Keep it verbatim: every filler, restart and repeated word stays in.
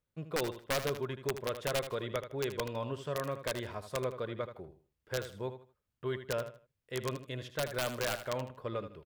ଙ୍କ ଉତ୍ପାଦଗୁଡ଼ିକୁ ପ୍ରଚାର କରିବାକୁ ଏବଂ ଅନୁସରଣକାରୀ ହାସଲ କରିବାକୁ ଫେସବୁକ୍, ଟ୍ୱିଟର ଏବଂ ଇନଷ୍ଟାଗ୍ରାମରେ ଆକାଉଣ୍ଟ ଖୋଲନ୍ତୁ ।